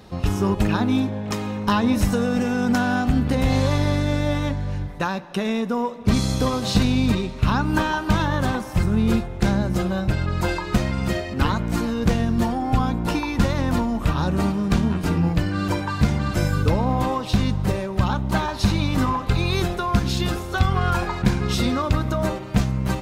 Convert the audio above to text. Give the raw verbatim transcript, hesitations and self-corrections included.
密かに愛するなんて、だけど愛しい花ならスイカ空、夏でも秋でも春の日も、どうして私の愛しさは忍ぶと